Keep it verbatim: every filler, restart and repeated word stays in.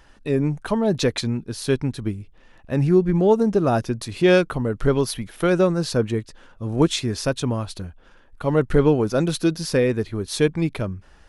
in Comrade Jackson is certain to be, and he will be more than delighted to hear Comrade Prebble speak further on the subject of which he is such a master. Comrade Prebble was understood to say that he would certainly come.